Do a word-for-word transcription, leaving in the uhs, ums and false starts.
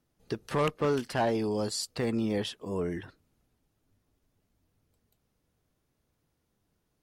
The purple tie was ten years old.